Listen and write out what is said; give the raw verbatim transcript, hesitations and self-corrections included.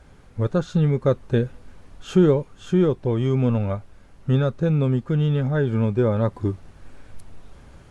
私に向かって、主よ、主よというものが皆天の御国に入るのではなく、